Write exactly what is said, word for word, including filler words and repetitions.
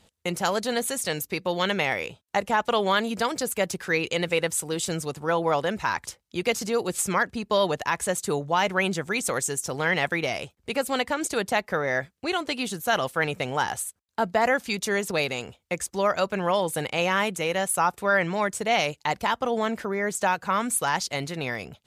Intelligent assistants people want to marry. At Capital One, you don't just get to create innovative solutions with real-world impact. You get to do it with smart people with access to a wide range of resources to learn every day. Because when it comes to a tech career, we don't think you should settle for anything less. A better future is waiting. Explore open roles in A I, data, software, and more today at CapitalOneCareers.com slash engineering.